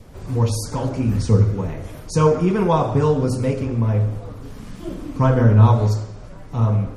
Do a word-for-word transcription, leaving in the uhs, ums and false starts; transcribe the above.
more skulky sort of way. So even while Bill was making my primary novels, um,